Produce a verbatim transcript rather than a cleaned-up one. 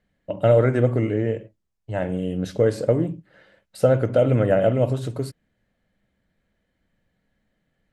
انا اوريدي باكل ايه، يعني مش كويس قوي. بس انا كنت قبل ما يعني قبل ما اخش القصه